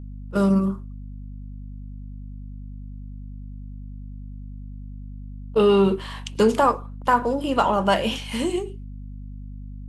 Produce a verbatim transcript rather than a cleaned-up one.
Ừ. Ừ, đúng, tao tao cũng hy vọng là vậy.